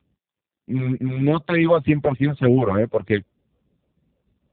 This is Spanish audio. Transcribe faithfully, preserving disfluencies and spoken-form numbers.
no te digo al cien por ciento seguro, ¿eh? Porque